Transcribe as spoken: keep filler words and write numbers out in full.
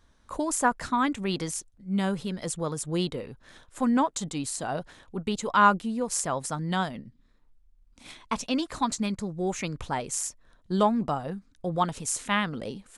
Of course, our kind readers know him as well as we do, for not to do so would be to argue yourselves unknown. At any continental watering place, Longbow, or one of his family,